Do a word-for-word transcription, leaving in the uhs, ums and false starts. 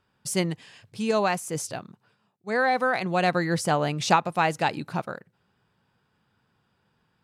P O S system. Wherever and whatever you're selling, Shopify's got you covered.